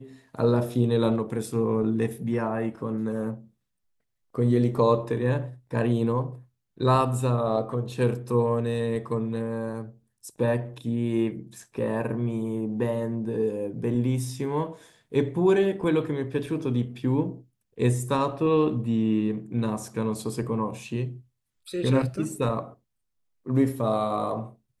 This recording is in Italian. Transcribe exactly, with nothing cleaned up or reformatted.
alla fine l'hanno preso l'F B I con, eh, con gli elicotteri, eh? Carino. Lazza, concertone con eh, specchi, schermi, band, eh, bellissimo. Eppure quello che mi è piaciuto di più è stato di Nazca, non so se conosci, Sì, è un certo. artista, lui fa